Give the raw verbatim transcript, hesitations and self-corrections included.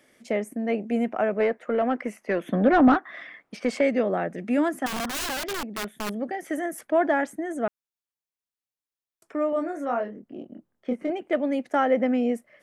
içerisinde binip arabaya turlamak istiyorsundur ama işte şey diyorlardır. Beyoncé nereye gidiyorsunuz? Bugün sizin spor dersiniz var. Provanız var. Kesinlikle bunu iptal edemeyiz.